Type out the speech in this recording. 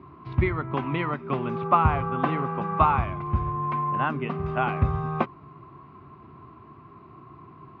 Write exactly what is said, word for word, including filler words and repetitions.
Spherical miracle inspires the lyrical fire, and I'm getting tired.